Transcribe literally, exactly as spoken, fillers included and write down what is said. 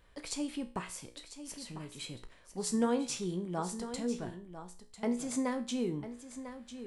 Octavia Bassett, Octavia says her ladyship, was nineteen last October, and it is now June.